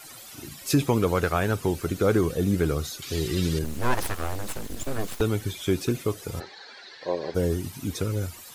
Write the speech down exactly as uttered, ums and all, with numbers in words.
tidspunkter, hvor det regner på, for det gør det jo alligevel også øh, indimellem. Når det så regner, så er det et sted, man kan søge tilflugter og være i, i tørvejr.